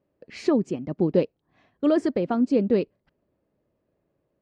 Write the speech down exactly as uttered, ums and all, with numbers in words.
受减的部队。俄罗斯北方舰队